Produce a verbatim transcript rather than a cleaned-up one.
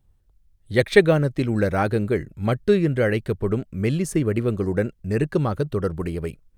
யக்ஷகானத்தில் உள்ள ராகங்கள் மட்டு என்று அழைக்கப்படும் மெல்லிசை வடிவங்களுடன் நெருக்கமாகத் தொடர்புடையவை.